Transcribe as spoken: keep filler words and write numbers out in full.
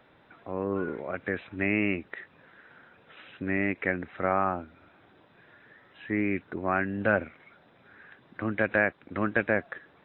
Oh, what a snake! Snake and frog. See it, wonder. Don't attack, don't attack.